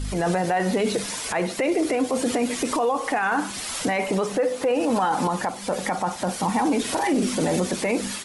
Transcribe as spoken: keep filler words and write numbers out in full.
E, na verdade, gente, aí de tempo em tempo você tem que se colocar, né, que você tem uma, uma capacitação realmente para isso, né? Você tem